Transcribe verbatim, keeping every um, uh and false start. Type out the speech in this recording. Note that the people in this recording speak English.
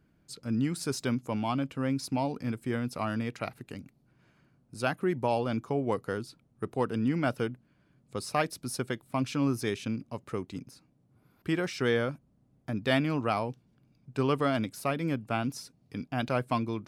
a new system for monitoring small interference R N A trafficking. Zachary Ball and co-workers report a new method for site-specific functionalization of proteins. Peter Schreier and Daniel Rao deliver an exciting advance in antifungal